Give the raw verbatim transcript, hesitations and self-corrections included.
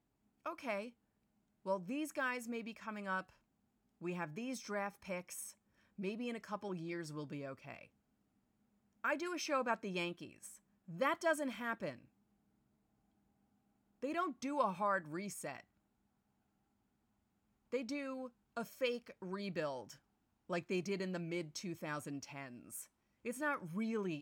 Okay, well, these guys may be coming up. We have these draft picks. Maybe in a couple years we'll be okay. I do a show about the Yankees. That doesn't happen. They don't do a hard reset. They do a fake rebuild like they did in the mid twenty tens. It's not really